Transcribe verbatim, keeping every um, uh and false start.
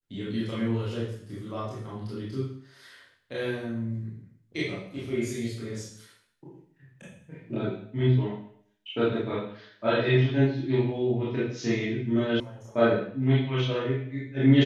E eu, eu também o rejeito, tive lá a trocar o motor e tudo. Ahm, e pronto, e foi assim a experiência. Olha, muito bom. Espetacular. Olha, entretanto, eu vou, vou ter de sair, mas olha, muito boa história. A minha